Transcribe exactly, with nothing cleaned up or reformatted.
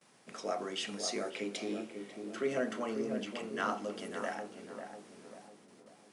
in collaboration with C R K T. three hundred twenty lumens, you cannot look into that.